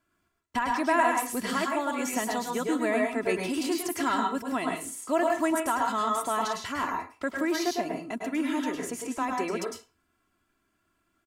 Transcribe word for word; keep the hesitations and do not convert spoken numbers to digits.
Pack your bags with high-quality essentials you'll be wearing for vacations to come with Quince. Go to quince.com slash pack for free shipping and three sixty-five day return.